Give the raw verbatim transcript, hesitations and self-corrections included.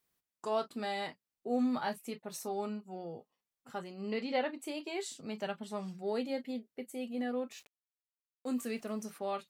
geht man um als die Person, die quasi nicht in dieser Beziehung ist, mit einer Person, die in diese Beziehung reinrutscht und so weiter und so fort.